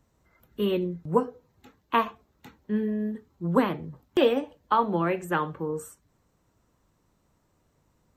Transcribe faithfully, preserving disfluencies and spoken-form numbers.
in, w, e, n, when. Here are more examples.